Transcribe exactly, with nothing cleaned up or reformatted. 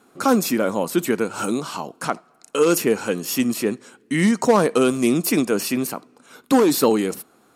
看起来是觉得很好看，而且很新鲜，愉快而宁静的欣赏。对手也